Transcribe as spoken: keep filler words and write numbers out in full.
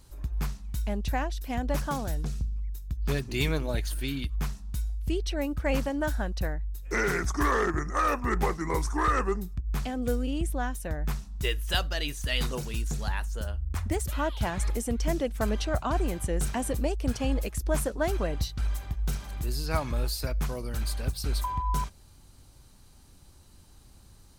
and Trash Panda Colin. That demon likes feet. Featuring Craven the Hunter. Hey, it's Craven! Everybody loves Craven! And Louise Lasser. Did somebody say Louise Lasser? This podcast is intended for mature audiences as it may contain explicit language. This is how most stepbrother and stepsister